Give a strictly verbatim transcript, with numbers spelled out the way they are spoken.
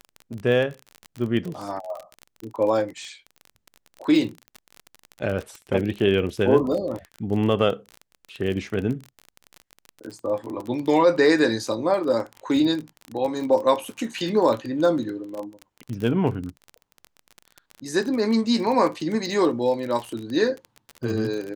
D. The Beatles. Aa, bu kolaymış. Queen. Evet. Tebrik ediyorum seni. Doğru değil mi? Bununla da şeye düşmedin. Estağfurullah. Bunu doğru D eder insanlar da. Queen'in Bohemian Rhapsody çünkü filmi var. Filmden biliyorum ben bunu. İzledin mi o filmi? İzledim emin değilim ama filmi biliyorum Bohemian Rhapsody diye. Ee,